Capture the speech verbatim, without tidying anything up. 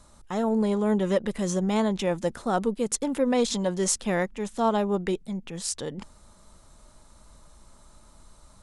I only learned of it because the manager of the club who gets information of this character thought I would be interested.